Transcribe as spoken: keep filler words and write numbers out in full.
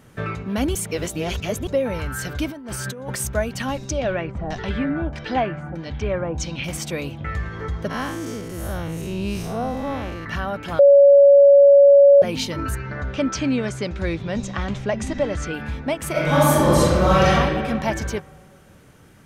Many experience have given the Stork spray type deaerator a unique place in the deaerating history. The power plant continuous improvement and flexibility makes it possible to provide highly competitive